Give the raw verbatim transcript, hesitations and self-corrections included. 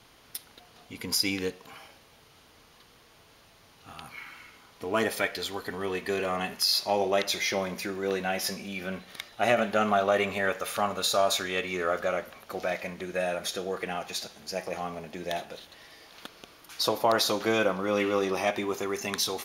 you can see that uh, the light effect is working really good on it. It's, all the lights are showing through really nice and even. I haven't done my lighting here at the front of the saucer yet either. I've got to go back and do that. I'm still working out just exactly how I'm going to do that. But so far so good. I'm really, really happy with everything so